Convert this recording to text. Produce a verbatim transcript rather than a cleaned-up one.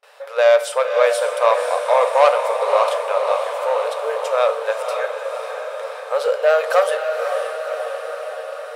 Left, swipe right, swipe top, or bottom from the lock screen to unlock your phone. Let's go ahead and try out left here. Also, now it comes with